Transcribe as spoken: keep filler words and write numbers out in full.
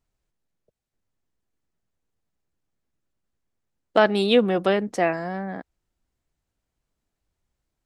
ตอนนี้อยู่เมลเบิร์นจ้า